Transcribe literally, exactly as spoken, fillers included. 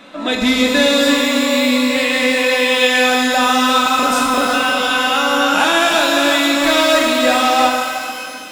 मदीने